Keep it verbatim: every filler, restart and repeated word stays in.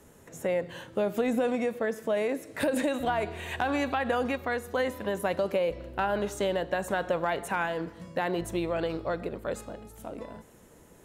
saying, Lord, please let me get first place. Because it's like, I mean, if I don't get first place, then it's like, okay, I understand that that's not the right time that I need to be running or getting first place. So yeah.